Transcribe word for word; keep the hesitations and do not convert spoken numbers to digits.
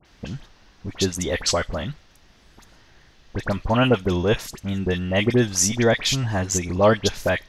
which is the xy plane. The component of the lift in the negative z direction has a large effect